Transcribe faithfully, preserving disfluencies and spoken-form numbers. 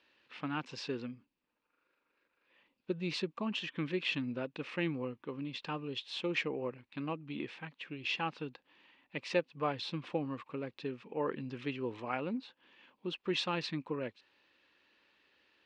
fanaticism, but the subconscious conviction that the framework of an established social order cannot be effectually shattered except by some form of collective or individual violence was precise and correct.